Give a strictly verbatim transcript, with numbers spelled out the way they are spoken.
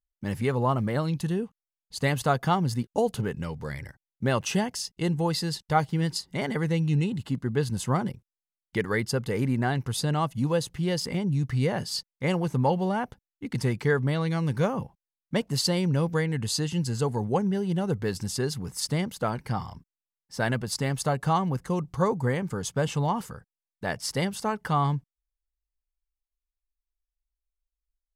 And if you have a lot of mailing to do, Stamps dot com is the ultimate no-brainer. Mail checks, invoices, documents, and everything you need to keep your business running. Get rates up to eighty-nine percent off U S P S and U P S. And with the mobile app, you can take care of mailing on the go. Make the same no-brainer decisions as over one million other businesses with Stamps dot com. Sign up at Stamps dot com with code PROGRAM for a special offer. That's Stamps dot com.